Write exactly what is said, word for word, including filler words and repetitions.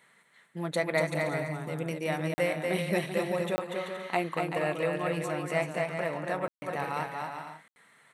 Muchas gracias, Juan. Definitivamente me ayudaste mucho a encontrarle un horizonte a esta pregunta porque estaba